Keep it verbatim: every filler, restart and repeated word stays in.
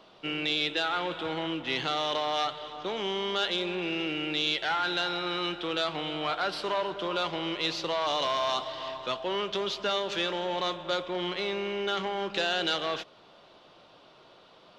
إني دعوتهم جهارا ثم إني أعلنت لهم وأسررت لهم إسرارا فقلت استغفروا ربكم إنه كان غفارا